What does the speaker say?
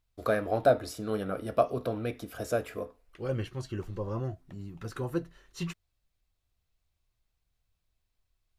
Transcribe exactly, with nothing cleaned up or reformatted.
sont quand même rentables, sinon il n'y a, y a pas autant de mecs qui feraient ça, tu vois. Ouais, mais je pense qu'ils le font pas vraiment. Ils- Parce qu'en fait, si tu